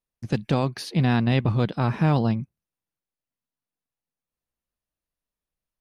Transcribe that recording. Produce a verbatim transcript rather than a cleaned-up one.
The dogs in our neighborhood are howling.